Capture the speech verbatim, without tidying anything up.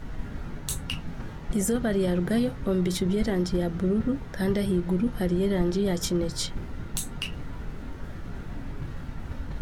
Izooba ryarugayo omu bicu by'erangi ya bururu kandi ahaiguru hariyo erangi ya kinekye.